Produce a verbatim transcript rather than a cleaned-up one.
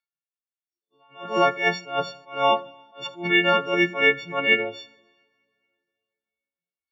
Amb aquestes, però, es combinen diferents maneres.